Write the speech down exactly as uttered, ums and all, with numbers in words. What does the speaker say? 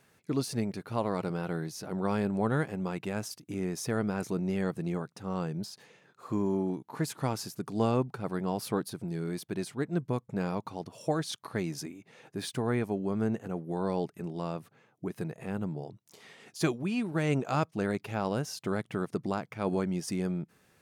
You're listening to Colorado Matters. I'm Ryan Warner, and my guest is Sarah Maslin-Nir of the New York Times, who crisscrosses the globe covering all sorts of news, but has written a book now called Horse Crazy, the story of a woman and a world in love with an animal. So we rang up Larry Kallis, director of the Black Cowboy Museum,